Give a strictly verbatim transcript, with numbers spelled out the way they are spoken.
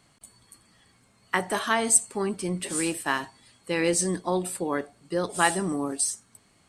At the highest point in Tarifa there is an old fort built by the Moors.